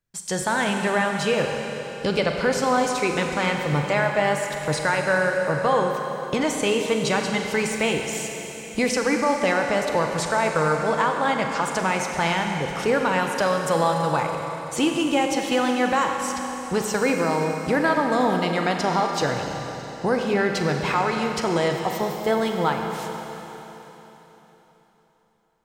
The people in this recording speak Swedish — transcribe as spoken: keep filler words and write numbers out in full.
It's designed around you. You'll get a personalized treatment plan from a therapist, prescriber, or both in a safe and judgment-free space. Your Cerebral therapist or prescriber will outline a customized plan with clear milestones along the way, so you can get to feeling your best. With Cerebral, you're not alone in your mental health journey. We're here to empower you to live a fulfilling life.